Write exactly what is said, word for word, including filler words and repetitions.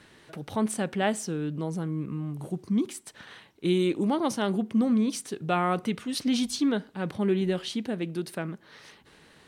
pour prendre sa place dans un, un groupe mixte. Et au moins, quand c'est un groupe non mixte, ben, t'es plus légitime à prendre le leadership avec d'autres femmes.